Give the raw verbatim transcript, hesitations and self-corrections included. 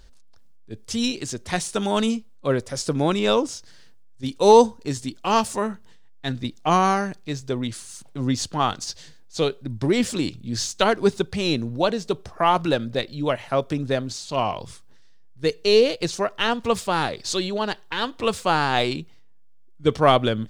The T is a testimony or the testimonials. The O is the offer. And the R is the ref- response. So briefly, you start with the pain. What is the problem that you are helping them solve? The A is for amplify. So you want to amplify the problem.